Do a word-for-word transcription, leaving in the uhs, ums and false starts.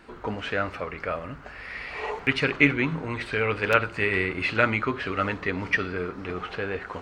cómo se han fabricado, ¿no? Richard Irving, un historiador del arte islámico, que seguramente muchos de, de ustedes conocen,